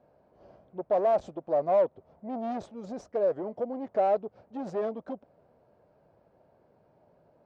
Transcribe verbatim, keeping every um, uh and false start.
No Palácio do Planalto, ministros escrevem um comunicado dizendo que o